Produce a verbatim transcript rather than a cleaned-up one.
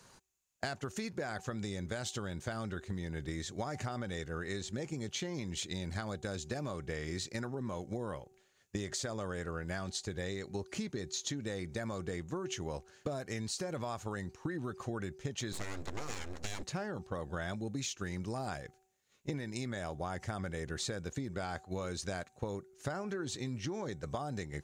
After feedback from the investor and founder communities, Y Combinator is making a change in how it does demo days in a remote world. The accelerator announced today it will keep its two-day demo day virtual, but instead of offering pre-recorded pitches on demand, the entire program will be streamed live. In an email, Y Combinator said the feedback was that, quote, founders enjoyed the bonding experience